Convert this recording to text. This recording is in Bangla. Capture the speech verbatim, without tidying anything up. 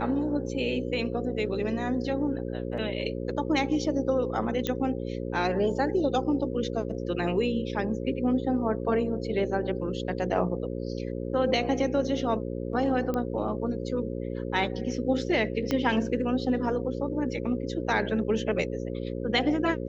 আমিও হচ্ছে এই সেম কথাটাই বলি, মানে আমি যখন আহ, তখন একই সাথে তো আমাদের যখন রেজাল্ট দিত তখন তো পুরস্কার দিত না, ওই সাংস্কৃতিক অনুষ্ঠান হওয়ার পরেই হচ্ছে রেজাল্টের পুরস্কারটা দেওয়া হতো। তো দেখা যেত যে সবাই হয়তো বা কো- কোনো কিছু আহ, একটা কিছু করছে, একটা কিছু সাংস্কৃতিক অনুষ্ঠানে ভালো করছে অথবা যে কোনো কিছু তার জন্য পুরস্কার পাইতেছে। তো দেখা যেত